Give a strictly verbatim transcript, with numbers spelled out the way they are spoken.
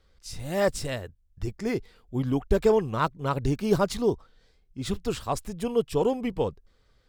ছ্যাঃ ছ্যাঃ! দেখলে ওই লোকটা কেমন নাক না ঢেকেই হাঁচল? এসব তো স্বাস্থ্যের জন্য চরম বিপদ।